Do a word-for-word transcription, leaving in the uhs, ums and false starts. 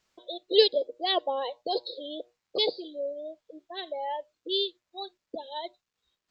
included pharma industry, textile, finance, e-commerce,